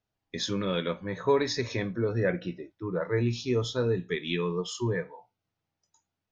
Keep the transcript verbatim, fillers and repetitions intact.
Es uno de los mejores ejemplos de arquitectura religiosa del período suevo.